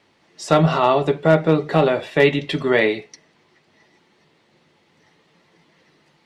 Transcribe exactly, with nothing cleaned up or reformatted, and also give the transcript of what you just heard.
Somehow the purple colour faded to grey.